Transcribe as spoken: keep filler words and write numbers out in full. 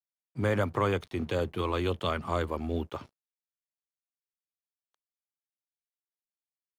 Meidän projektin täytyy olla jotain aivan muuta.